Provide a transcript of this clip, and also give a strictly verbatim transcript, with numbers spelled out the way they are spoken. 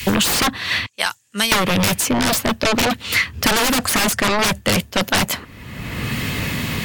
ja mä joudun etsimään sitä tuvia. Tuolla aluksi äsken luettelit, tota, että